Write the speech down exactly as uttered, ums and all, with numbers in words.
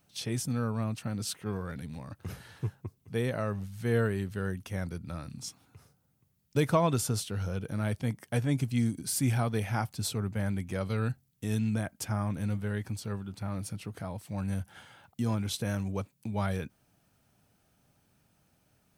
chasing her around trying to screw her anymore. They are very, very candid nuns. They call it a sisterhood, and I think I think if you see how they have to sort of band together in that town, in a very conservative town in Central California, you'll understand what why it